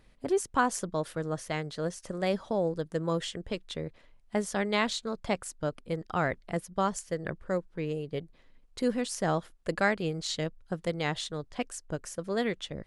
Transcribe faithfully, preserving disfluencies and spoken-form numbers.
It is possible for Los Angeles to lay hold of the motion picture as our national textbook in art as Boston appropriated to herself the guardianship of the national textbooks of literature.